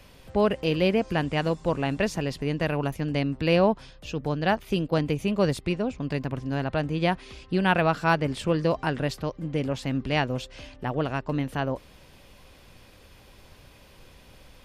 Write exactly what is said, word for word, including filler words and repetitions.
por el E R E planteado por la empresa. El expediente de regulación de empleo supondrá cincuenta y cinco despidos, un treinta por ciento de la plantilla, y una rebaja del sueldo al resto de los empleados. La huelga ha comenzado